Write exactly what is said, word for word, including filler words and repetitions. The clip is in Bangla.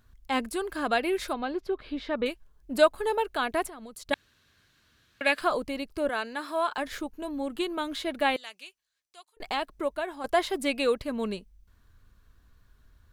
একজন খাবারের সমালোচক হিসাবে, যখন আমার কাঁটা চামচটা রাখা অতিরিক্ত রান্না হওয়া আর শুকনো মুরগির মাংসের গায়ে লাগে, তখন এক প্রকার হতাশা জেগে ওঠে মনে।